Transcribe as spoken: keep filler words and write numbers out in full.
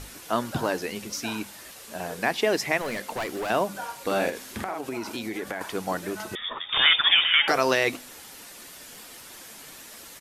unpleasant. You can see uh, Natchiel is handling it quite well, but probably is eager to get back to a more neutral. Got a leg.